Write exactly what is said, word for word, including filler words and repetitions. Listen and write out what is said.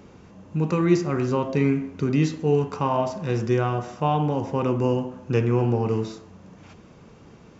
motorists are resorting to these old cars as they are far more affordable than newer models